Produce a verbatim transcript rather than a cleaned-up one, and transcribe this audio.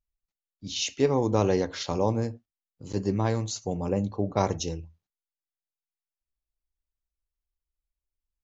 I śpiewał dalej jak szalony, wydymając swą maleńką gardziel.